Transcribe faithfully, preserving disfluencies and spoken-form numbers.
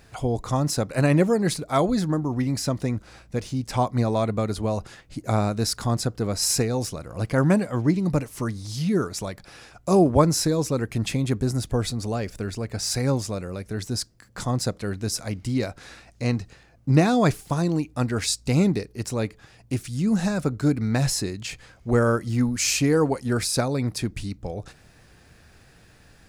whole concept. And I never understood. I always remember reading something that he taught me a lot about as well. He, uh, this concept of a sales letter. Like I remember reading about it for years. Like, oh, one sales letter can change a business person's life. There's like a sales letter. Like there's this concept or this idea. And now I finally understand it. It's like, if you have a good message where you share what you're selling to people,